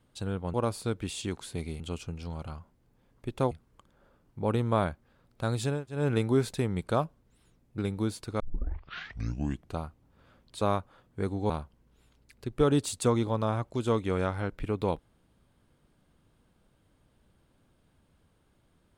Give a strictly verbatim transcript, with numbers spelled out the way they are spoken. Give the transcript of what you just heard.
제넬번 호라스 비씨 육 세기 먼저 존중하라. 피터 머릿말 당신은 링구이스트입니까? 링구이스트가 알고 있다. 자, 외국어 특별히 지적이거나 학구적이어야 할 필요도 없.